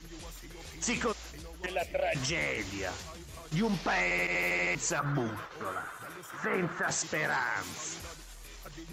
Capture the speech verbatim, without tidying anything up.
Si con la tragedia di un paese a buttole, senza speranza.